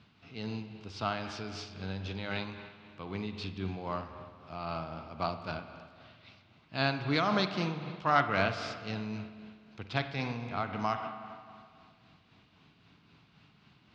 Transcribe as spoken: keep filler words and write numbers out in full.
in the sciences and engineering, but we need to do more uh, about that. And we are making progress in protecting our democracy.